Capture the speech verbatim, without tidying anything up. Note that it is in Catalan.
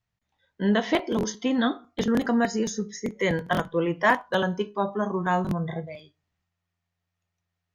De fet, l'Agustina és l'única masia subsistent en l'actualitat de l'antic poble rural de Mont-rebei.